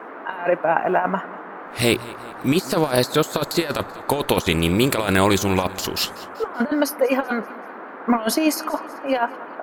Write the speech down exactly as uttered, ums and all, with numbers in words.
ääripääelämä. Hei, missä vaiheessa, jos sä oot sieltä kotoisin, niin minkälainen oli sun lapsuus? Mä oon tämmöstä ihan, mä oon sisko ja